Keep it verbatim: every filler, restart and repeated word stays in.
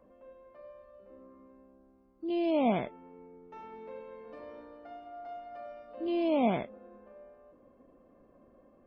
虐虐